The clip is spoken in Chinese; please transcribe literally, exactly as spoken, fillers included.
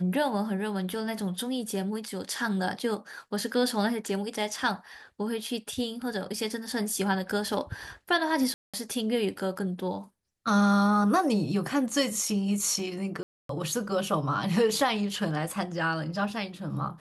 很热门很热门，就那种综艺节目一直有唱的，就《我是歌手》那些节目一直在唱，我会去听，或者有一些真的是很喜欢的歌手，不然的话，其实我是听粤语歌更多。啊，那你有看最新一期那个《我是歌手》吗？就是单依纯来参加了，你知道单依纯吗？